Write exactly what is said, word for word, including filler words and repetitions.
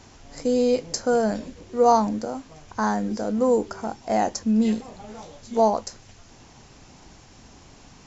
He turned round and looked at me. "What?"